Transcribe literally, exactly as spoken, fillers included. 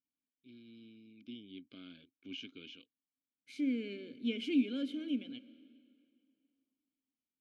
嗯，另一半不是歌手。是，也是娱乐圈里面的人。